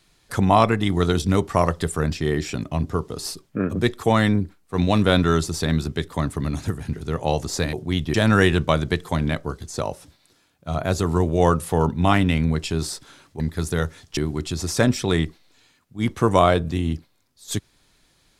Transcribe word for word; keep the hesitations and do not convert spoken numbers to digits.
commodity where there's no product differentiation on purpose. Mm-hmm. A Bitcoin from one vendor is the same as a Bitcoin from another vendor. They're all the same. We do, generated by the Bitcoin network itself uh, as a reward for mining, which is because they're which is essentially we provide the